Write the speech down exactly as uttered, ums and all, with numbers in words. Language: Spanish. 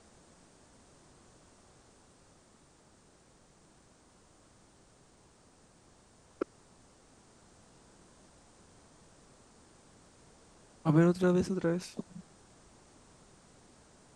A ver, otra vez, otra vez.